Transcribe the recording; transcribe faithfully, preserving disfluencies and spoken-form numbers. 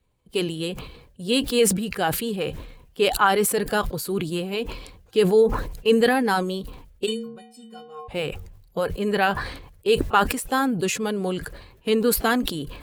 کے لیے یہ کیس بھی کافی ہے کہ آریسر کا قصور یہ ہے کہ وہ اندرا نامی ایک بچی کا باپ ہے اور اندرا ایک پاکستان دشمن ملک ہندوستان کی